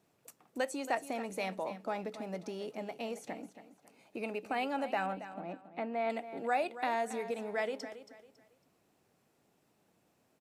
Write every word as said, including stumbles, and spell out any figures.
Let's use that same example, going between the D and the A string. You're going to be playing on the balance point, and then right as you're getting ready to